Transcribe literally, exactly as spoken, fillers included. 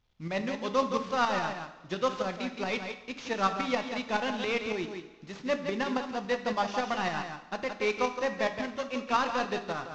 ਮੈਨੂੰ ਉਦੋਂ ਗੁੱਸਾ ਆਇਆ ਜਦੋਂ ਸਾਡੀ ਫਲਾਈਟ ਇੱਕ ਸ਼ਰਾਬੀ ਯਾਤਰੀ ਕਾਰਨ ਲੇਟ ਹੋਈ, ਜਿਸਨੇ ਬਿਨਾਂ ਮਤਲਬ ਦੇ ਤਮਾਸ਼ਾ ਬਣਾਇਆ ਅਤੇ ਟੇਕ ਆਫ ਤੇ ਬੈਠਣ ਤੋਂ ਇਨਕਾਰ ਕਰ ਦਿੱਤਾ।